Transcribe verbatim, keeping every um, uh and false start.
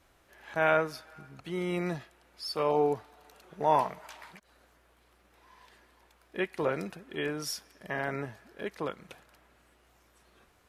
has been so long. Ikland is an ikland.